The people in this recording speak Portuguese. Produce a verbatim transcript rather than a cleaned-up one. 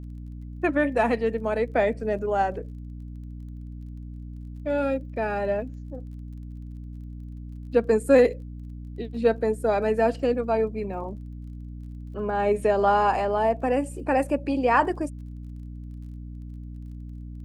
É verdade, ele mora aí perto, né, do lado. Ai, cara. Já pensei já pensou ah, mas eu acho que ele não vai ouvir não. Mas ela ela é parece parece que é pilhada com esse